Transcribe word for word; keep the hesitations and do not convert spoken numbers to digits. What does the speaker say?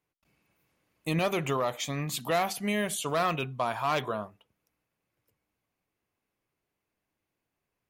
In other directions, Grasmere is surrounded by high ground.